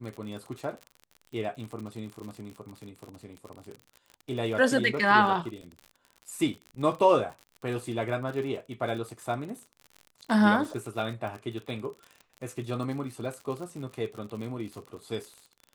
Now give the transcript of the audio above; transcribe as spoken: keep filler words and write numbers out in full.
me ponía a escuchar y era información, información, información, información, información. Y la iba pero adquiriendo, se te quedaba. Adquiriendo, adquiriendo. Sí, no toda, pero sí la gran mayoría. Y para los exámenes, Ajá. digamos que esta es la ventaja que yo tengo, es que yo no memorizo las cosas, sino que de pronto memorizo procesos.